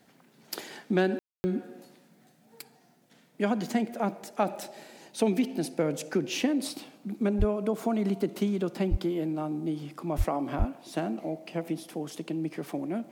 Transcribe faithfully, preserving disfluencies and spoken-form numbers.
Men jag hade tänkt att, att som vittnesbördsgudstjänst, men då, då får ni lite tid att tänka innan ni kommer fram här sen. Och här finns två stycken mikrofoner.